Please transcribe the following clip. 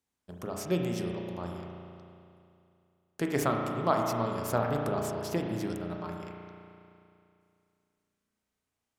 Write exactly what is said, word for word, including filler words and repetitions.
プラスでにじゅうろくまんえん。ペケさんきにはいちまんえんさらにプラスをしてにじゅうななまんえん。